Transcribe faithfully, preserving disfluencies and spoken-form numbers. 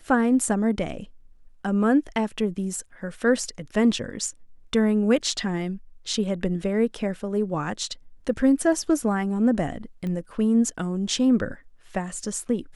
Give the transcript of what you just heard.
fine summer day, a month after these her first adventures, during which time she had been very carefully watched, the princess was lying on the bed in the queen's own chamber, fast asleep.